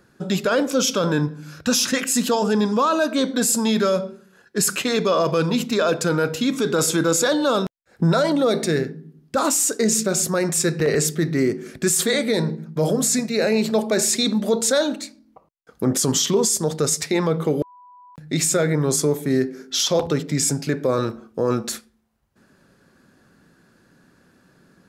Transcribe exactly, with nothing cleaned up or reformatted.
nicht einverstanden. Das schlägt sich auch in den Wahlergebnissen nieder. Es gäbe aber nicht die Alternative, dass wir das ändern. Nein, Leute, das ist das Mindset der S P D. Deswegen, warum sind die eigentlich noch bei sieben Prozent? Und zum Schluss noch das Thema Corona. Ich sage nur so viel, schaut euch diesen Clip an und